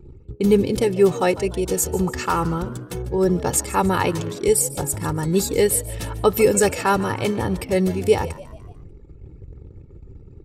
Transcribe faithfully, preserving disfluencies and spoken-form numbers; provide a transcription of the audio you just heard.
In dem Interview heute geht es um Karma und was Karma eigentlich ist, was Karma nicht ist, ob wir unser Karma ändern können, wie wir